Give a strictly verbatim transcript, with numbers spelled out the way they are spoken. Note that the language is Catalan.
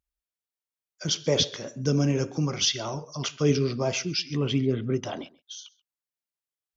Es pesca de manera comercial als Països Baixos i les Illes Britàniques.